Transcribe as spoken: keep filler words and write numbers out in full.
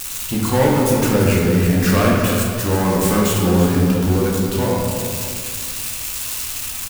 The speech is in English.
He called at the Treasury and tried to draw the first lord into political talk.